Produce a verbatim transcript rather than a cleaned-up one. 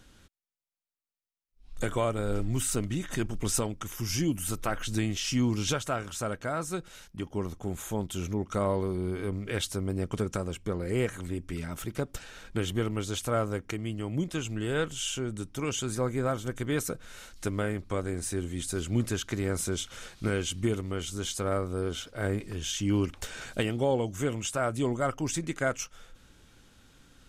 Agora, Moçambique, a população que fugiu dos ataques de Enchiure já está a regressar a casa, de acordo com fontes no local esta manhã contactadas pela R V P África. Nas bermas da estrada caminham muitas mulheres de trouxas e alguidares na cabeça. Também podem ser vistas muitas crianças nas bermas das estradas em Enchiure. Em Angola, o governo está a dialogar com os sindicatos